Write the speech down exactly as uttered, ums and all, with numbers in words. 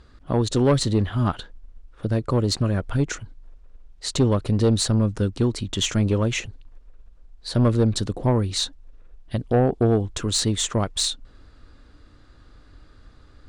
I was delighted in heart, for that God is not our patron. Still I condemn some of the guilty to strangulation, some of them to the quarries, and all all to receive stripes.